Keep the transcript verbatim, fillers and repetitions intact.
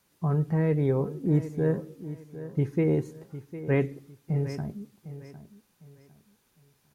Ontario is a defaced red ensign.